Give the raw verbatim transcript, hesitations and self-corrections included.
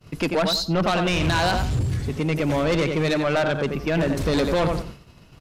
Es que Quash no farmee nada. Se tiene que mover y aquí veremos la repetición, el teleport